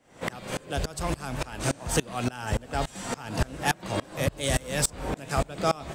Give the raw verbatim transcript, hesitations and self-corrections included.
ครับแล้วก็ช่องทางผ่านทางสื่อออนไลน์นะครับผ่านทางแอปของ เอ ไอ เอส นะครับแล้วก็